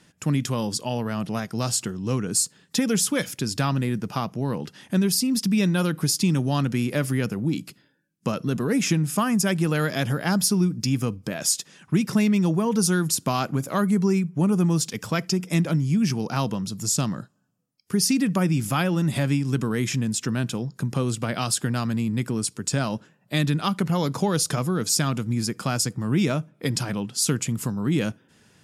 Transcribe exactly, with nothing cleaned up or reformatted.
twenty twelve's all-around lackluster Lotus, Taylor Swift has dominated the pop world, and there seems to be another Christina wannabe every other week. But Liberation finds Aguilera at her absolute diva best, reclaiming a well-deserved spot with arguably one of the most eclectic and unusual albums of the summer. Preceded by the violin-heavy Liberation instrumental, composed by Oscar nominee Nicholas Britell, and an a cappella chorus cover of Sound of Music classic Maria, entitled Searching for Maria,